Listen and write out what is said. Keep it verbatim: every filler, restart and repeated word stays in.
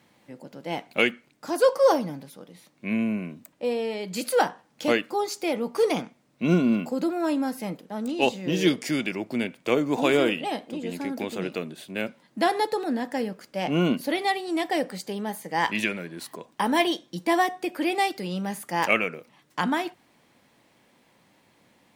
ということで、はい、家族愛なんだそうです、うんえー、実は結婚してろくねん、はいうんうん、子供はいませんと。あにじゅうあにじゅうきゅうでろくねんってだいぶ早い時に結婚されたんですね。旦那とも仲良くて、うん、それなりに仲良くしていますがいいじゃないですか。あまりいたわってくれないと言いますか、あらら甘い